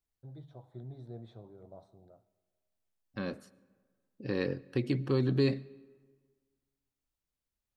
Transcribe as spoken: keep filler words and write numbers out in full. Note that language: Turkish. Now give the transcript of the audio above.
birçok filmi izlemiş oluyorum aslında. Evet. Ee, peki böyle bir